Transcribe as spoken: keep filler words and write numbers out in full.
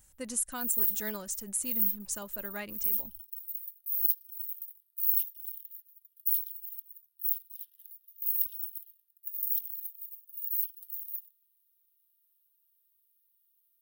The disconsolate journalist had seated himself at a writing table.